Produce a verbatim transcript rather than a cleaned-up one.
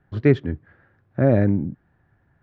het is nu. En